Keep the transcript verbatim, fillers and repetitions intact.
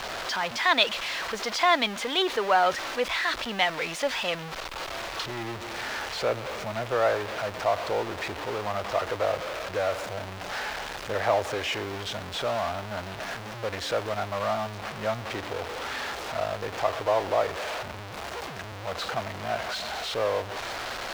Titanic was determined to leave the world with happy memories of him. He said whenever I, I talk to older people, they want to talk about death and their health issues and so on. And, but he said when I'm around young people, uh, they talk about life and, and what's coming next. So